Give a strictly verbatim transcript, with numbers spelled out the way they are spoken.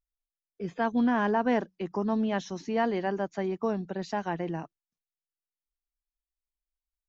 Ezaguna, halaber, ekonomia sozial eraldatzaileko enpresa garela.